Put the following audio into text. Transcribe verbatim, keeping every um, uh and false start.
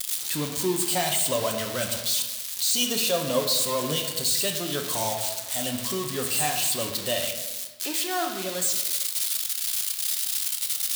to improve cash flow on your rentals. See the show notes for a link to schedule your call and improve your cash flow today. If you're a real estate